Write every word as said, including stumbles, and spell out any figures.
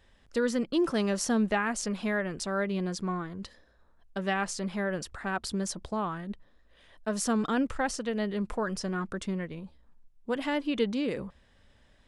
There was an inkling of some vast inheritance already in his mind, a vast inheritance perhaps misapplied, of some unprecedented importance and opportunity. What had he to do?